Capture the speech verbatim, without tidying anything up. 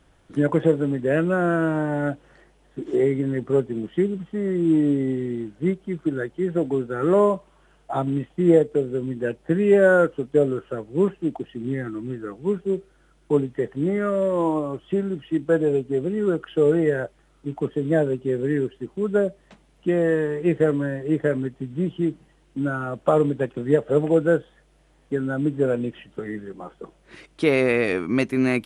Το χίλια εννιακόσια εβδομήντα ένα έγινε η πρώτη μου σύλληψη, δίκη, φυλακή στον Κοζδαλό, αμνηστία το εβδομήντα τρία, στο τέλος Αυγούστου, είκοσι μία νομίζω Αυγούστου, Πολυτεχνείο, σύλληψη πέντε Δεκεμβρίου, εξορία είκοσι εννέα Δεκεμβρίου στη Χούντα και είχαμε, είχαμε την τύχη να πάρουμε τα κλειδιά φεύγοντας και να μην τερανίξει το ίδρυμα αυτό. Και με την